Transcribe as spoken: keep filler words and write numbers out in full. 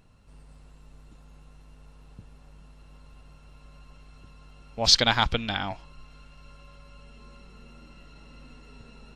What's going to happen now?